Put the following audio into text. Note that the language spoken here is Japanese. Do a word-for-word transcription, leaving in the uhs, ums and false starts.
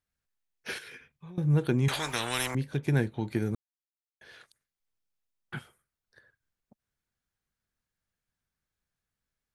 あ、なんか日本であまり見かけない光景だな。